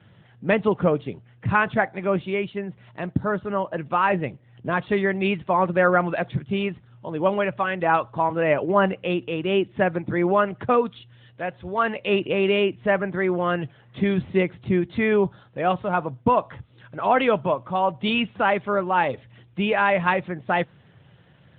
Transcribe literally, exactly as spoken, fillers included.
mental coaching, contract negotiations, and personal advising. Not sure your needs fall into their realm of expertise? Only one way to find out. Call them today at one eight eight eight, seven three one, COACH. That's one eight eight eight, seven three one, two six two two. They also have a book, an audio book called Decipher Life, D I hyphen Cipher.